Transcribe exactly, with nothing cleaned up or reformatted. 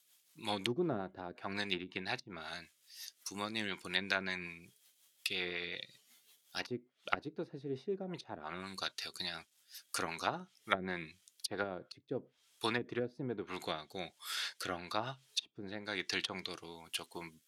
뭐 누구나 다 겪는 일이긴 하지만 부모님을 보낸다는 게 아직 아직도 사실 실감이 잘 안 오는 것 같아요. 그냥 '그런가?'라는 제가 직접 보내 드렸음에도 불구하고 '그런가?' 싶은 생각이 들 정도로 쪼끔